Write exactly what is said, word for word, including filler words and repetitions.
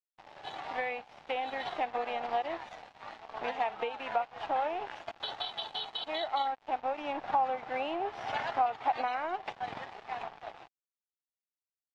Very standard Cambodian lettuce. We have baby bok choy. Here are Cambodian collard greens called Kat Na.